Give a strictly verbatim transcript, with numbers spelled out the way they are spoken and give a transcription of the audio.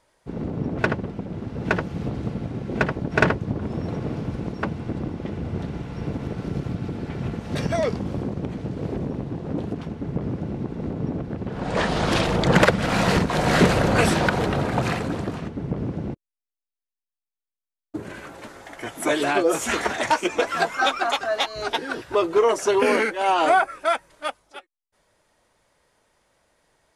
Ma grossa come una